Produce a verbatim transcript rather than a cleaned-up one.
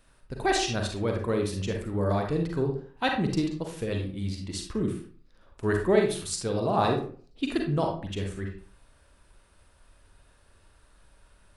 The question as to whether Graves and Jeffrey were identical admitted of fairly easy disproof, for if Graves was still alive, he could not be Jeffrey.